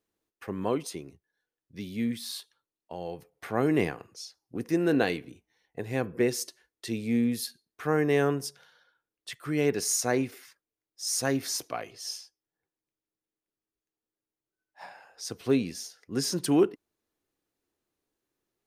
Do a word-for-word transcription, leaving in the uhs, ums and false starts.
promoting the use of pronouns within the Navy and how best to use pronouns to create a safe, safe space. So please listen to it.